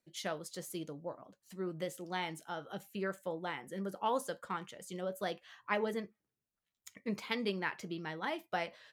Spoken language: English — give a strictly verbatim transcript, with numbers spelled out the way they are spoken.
chose to see the world through this lens of a fearful lens, and was all subconscious. You know, it's like I wasn't intending that to be my life, but